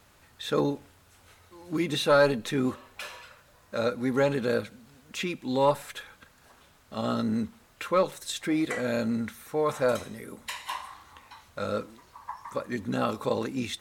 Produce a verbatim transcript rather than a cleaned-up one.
So we decided to, uh, we rented a cheap loft on twelfth Street and fourth Avenue, uh, what is now called the East